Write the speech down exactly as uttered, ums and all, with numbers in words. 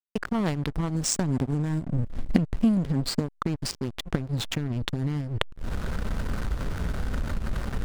He climbed upon the summit of the mountain, and pained himself grievously to bring his journey to an end.